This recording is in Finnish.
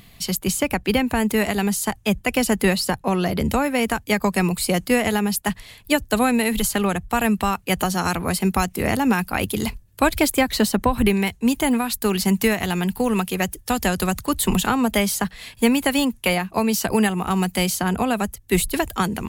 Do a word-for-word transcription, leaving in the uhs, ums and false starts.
sekä pidempään työelämässä että kesätyössä olleiden toiveita ja kokemuksia työelämästä, jotta voimme yhdessä luoda parempaa ja tasa-arvoisempaa työelämää kaikille. Podcast-jaksossa pohdimme, miten vastuullisen työelämän kulmakivet toteutuvat kutsumusammateissa ja mitä vinkkejä omissa unelma-ammateissaan olevat pystyvät antamaan.